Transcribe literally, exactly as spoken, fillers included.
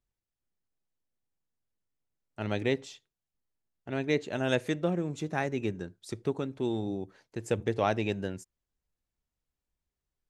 انا ما جريتش انا ما جريتش انا لفيت ظهري ومشيت عادي جدا، سبتكم انتوا تتثبتوا عادي جدا.